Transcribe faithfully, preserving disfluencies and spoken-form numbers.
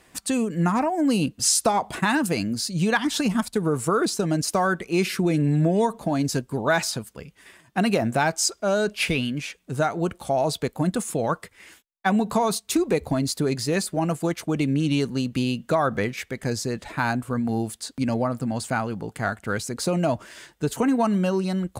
to not only stop halvings, you'd actually have to reverse them and start issuing more coins aggressively. And again, that's a change that would cause Bitcoin to fork and would cause two Bitcoins to exist, one of which would immediately be garbage because it had removed, you know, one of the most valuable characteristics. So no, the twenty-one million